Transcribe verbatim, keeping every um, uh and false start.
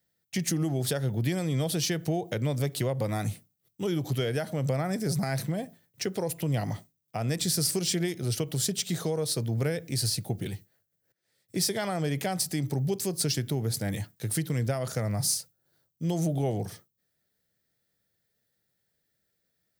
Чичо Любо всяка година ни носеше по едно-две кила банани. Но и докато ядяхме бананите, знаехме, че просто няма. А не, че са свършили, защото всички хора са добре и са си купили. И сега на американците им пробутват същите обяснения, каквито ни даваха на нас. Новоговор.